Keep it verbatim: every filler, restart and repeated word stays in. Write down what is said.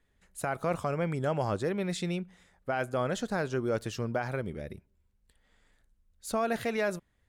سرکار خانم مینا مهاجر می‌نشینیم و از دانش و تجربیاتشون بهره میبریم. سوال خیلی از